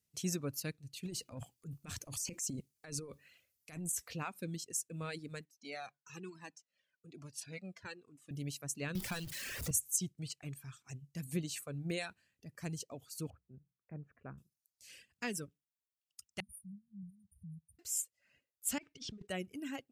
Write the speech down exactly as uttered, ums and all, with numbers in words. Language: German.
These überzeugt natürlich auch und macht auch sexy. Also ganz klar für mich ist immer jemand, der Ahnung hat und überzeugen kann und von dem ich was lernen kann, das zieht mich einfach an. Da will ich von mehr, da kann ich auch suchten, ganz klar. Also, Tipps. Zeig dich mit deinen Inhalten